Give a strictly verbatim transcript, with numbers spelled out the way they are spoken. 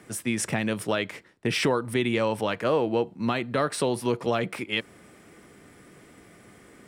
these kind of like this short video of like, oh, what might Dark Souls look like if